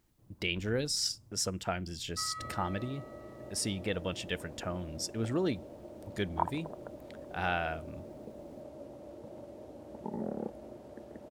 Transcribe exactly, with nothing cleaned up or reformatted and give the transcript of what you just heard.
dangerous. Sometimes it's just comedy. So you get a bunch of different tones. It was really a good movie. Um,